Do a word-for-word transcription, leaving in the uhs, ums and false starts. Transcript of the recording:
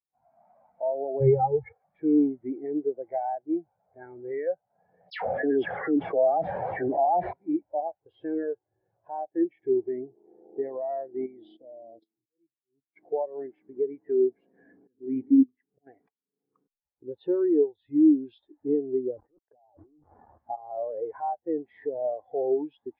all the way out to the end of the garden down there. Then it's cinched off, and off, off the center half-inch tubing, there are these uh, quarter-inch spaghetti tubes that lead each plant. The materials used in the uh, drip garden are a half-inch uh, hose that